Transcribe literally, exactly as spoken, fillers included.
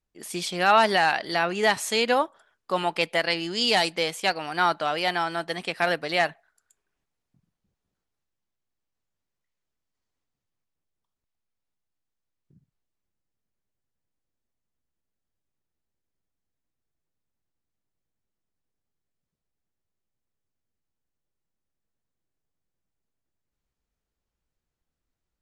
si llegabas la, la vida a cero, como que te revivía y te decía como, no, todavía no, no tenés que dejar de pelear.